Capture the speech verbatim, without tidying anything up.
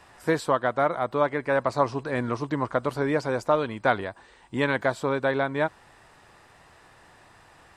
acceso a Qatar a todo aquel que haya pasado en los últimos catorce días haya estado en Italia. Y en el caso de Tailandia,